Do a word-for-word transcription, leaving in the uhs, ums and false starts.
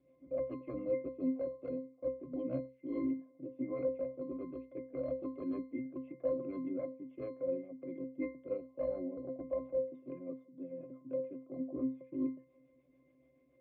Aprecia noi că sunt foarte, foarte bune și, desigur, aceasta dovedește că atât elevii cât și cadrele didactice care i-au pregătit s-au ocupat foarte serios de, de acest concurs și